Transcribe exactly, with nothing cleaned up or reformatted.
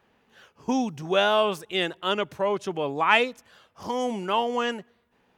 who dwells in unapproachable light, whom no one